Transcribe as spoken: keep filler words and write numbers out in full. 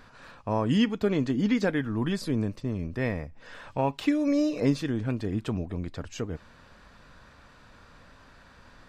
어, 이 위부터는 이제 일 위 자리를 노릴 수 있는 팀인데, 어, 키움이 엔씨를 현재 일 점 오 경기 차로 추격했고,